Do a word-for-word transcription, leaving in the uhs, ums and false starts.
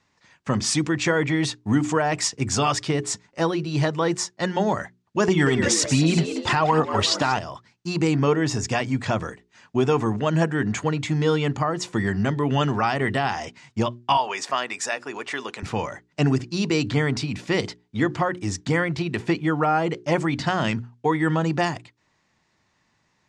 From superchargers, roof racks, exhaust kits, L E D headlights, and more. Whether you're into speed, power, or style, eBay Motors has got you covered. With over one hundred twenty-two million parts for your number one ride or die, you'll always find exactly what you're looking for. And with eBay Guaranteed Fit, your part is guaranteed to fit your ride every time or your money back.